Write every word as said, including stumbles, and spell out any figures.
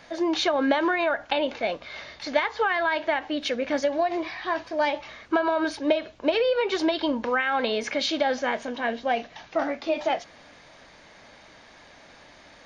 It doesn't show a memory or anything. So that's why I like that feature, because it wouldn't have to, like, my mom's maybe, maybe even just making brownies, because she does that sometimes, like, for her kids at